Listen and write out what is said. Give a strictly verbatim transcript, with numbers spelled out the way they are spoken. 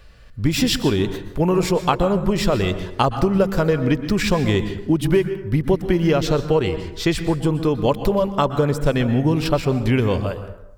বিশেষ করে পনেরোশো আটানব্বই সালে আবদুল্লাহ খানের মৃত্যুর সঙ্গে উজবেক বিপদ পেরিয়ে আসার পরে শেষ পর্যন্ত বর্তমান আফগানিস্তানে মুঘল শাসন দৃঢ় হয়।